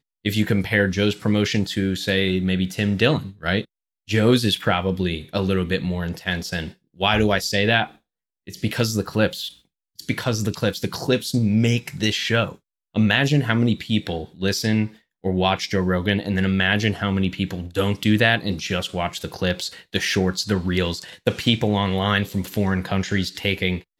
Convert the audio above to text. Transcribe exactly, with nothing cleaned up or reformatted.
if you compare Joe's promotion to, say, maybe Tim Dillon, right? Joe's is probably a little bit more intense. And why do I say that? It's because of the clips. It's because of the clips. The clips make this show. Imagine how many people listen or watch Joe Rogan, and then imagine how many people don't do that and just watch the clips, the shorts, the reels, the people online from foreign countries taking